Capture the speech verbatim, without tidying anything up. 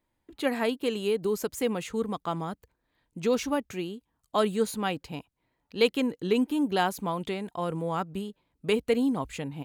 چڑھائی کے لیے دو سب سے مشہور مقامات جوشوا ٹری اور یوسمائٹ ہیں، لیکن لکنگ گلاس ماؤنٹین اور موآب بھی بہترین آپشن ہیں۔